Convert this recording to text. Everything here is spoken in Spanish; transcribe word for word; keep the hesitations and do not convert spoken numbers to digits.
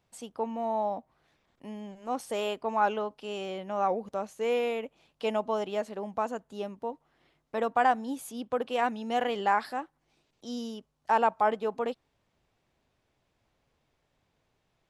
así como, mm, no sé, como algo que no da gusto hacer, que no podría ser un pasatiempo, pero para mí sí, porque a mí me relaja y a la par yo, por ejemplo,